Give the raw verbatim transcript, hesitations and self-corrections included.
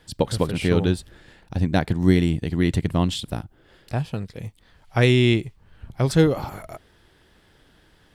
box box midfielders. Sure. I think that could really they could really take advantage of that. Definitely. I also uh,